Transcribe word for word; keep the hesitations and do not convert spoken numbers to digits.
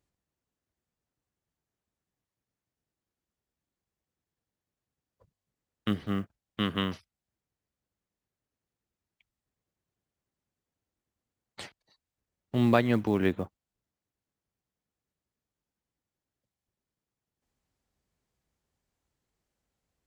Ujú, ujú. Un baño público.